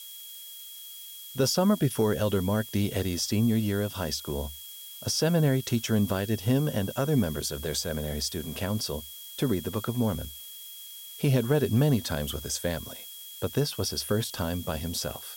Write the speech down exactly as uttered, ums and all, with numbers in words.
The summer before Elder Mark D. Eddy's senior year of high school, a seminary teacher invited him and other members of their seminary student council to read the Book of Mormon. He had read it many times with his family, but this was his first time by himself.